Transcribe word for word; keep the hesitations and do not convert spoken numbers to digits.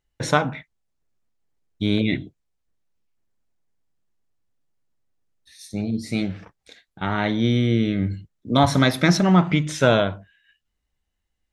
sabe? E sim, sim. Aí, nossa, mas pensa numa pizza.